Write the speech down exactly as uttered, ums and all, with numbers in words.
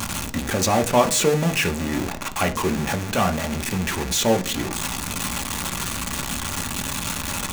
Because I thought so much of you, I couldn't have done anything to insult you.